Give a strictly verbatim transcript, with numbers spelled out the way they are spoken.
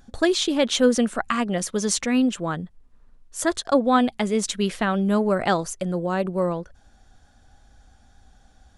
The place she had chosen for Agnes was a strange one, such a one as is to be found nowhere else in the wide world.